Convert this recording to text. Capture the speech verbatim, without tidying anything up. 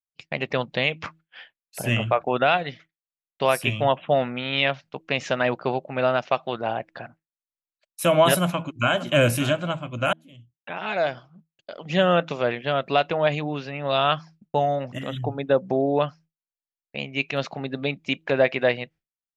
Ainda tem um tempo para ir pra Sim, faculdade. Tô aqui com sim. uma fominha, tô pensando aí o que eu vou comer lá na faculdade, cara. Você Já, almoça na faculdade? É, você janta na faculdade? cara, eu janto, velho, janto. Lá tem um RUzinho lá, bom, tem umas É. comidas boas. Vendi aqui umas comidas bem típicas daqui da gente.